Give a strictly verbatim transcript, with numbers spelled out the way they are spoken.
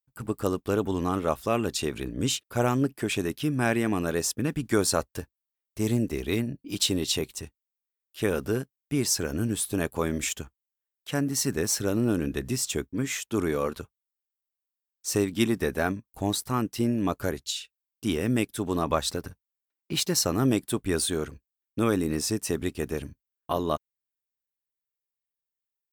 ayakkabı kalıpları bulunan raflarla çevrilmiş, karanlık köşedeki Meryem Ana resmine bir göz attı. Derin derin içini çekti. Kağıdı bir sıranın üstüne koymuştu. Kendisi de sıranın önünde diz çökmüş duruyordu. Sevgili dedem Konstantin Makariç diye mektubuna başladı. İşte sana mektup yazıyorum. Noel'inizi tebrik ederim. Allah